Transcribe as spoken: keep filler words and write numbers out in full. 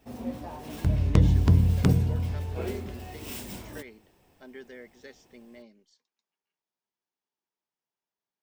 Initially, four companies continued to trade under their existing names.